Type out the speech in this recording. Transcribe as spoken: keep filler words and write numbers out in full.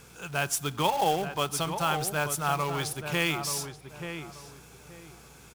That's the goal, that's but the sometimes goal, that's, but not, sometimes that's not always the case.